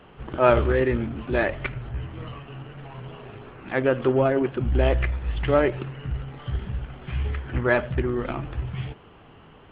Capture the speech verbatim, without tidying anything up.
Uh, red and black. I got the wire with the black stripe and wrapped it around.